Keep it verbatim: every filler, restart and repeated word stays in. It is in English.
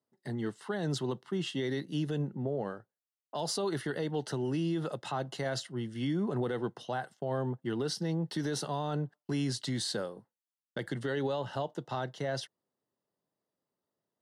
and your friends will appreciate it even more. Also, if you're able to leave a podcast review on whatever platform you're listening to this on, please do so. That could very well help the podcast.